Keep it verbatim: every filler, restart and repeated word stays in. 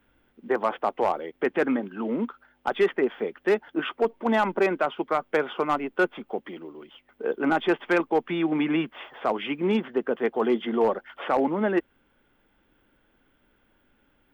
devastatoare. Pe termen lung, aceste efecte își pot pune amprenta asupra personalității copilului. În acest fel, copiii umiliți sau jigniți de către colegii lor sau în unele